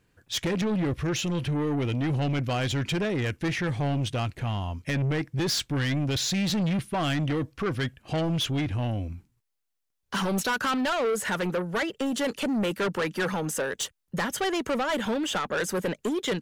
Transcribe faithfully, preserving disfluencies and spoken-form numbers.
Schedule your personal tour with a new home advisor today at Fisher Homes dot com and make this spring the season you find your perfect home sweet home. Homes dot com knows having the right agent can make or break your home search. That's why they provide home shoppers with an agent